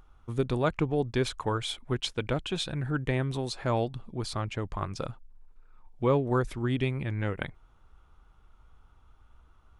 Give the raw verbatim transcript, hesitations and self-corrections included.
of the delectable discourse which the Duchess and her damsels held with Sancho Panza, well worth reading and noting.